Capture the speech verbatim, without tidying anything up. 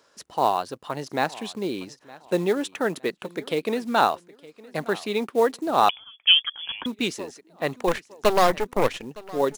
His paws upon his master's knees, the nearest turnspit took the cake in his mouth, and proceeding towards Nob, two pieces, and pushed the larger portion towards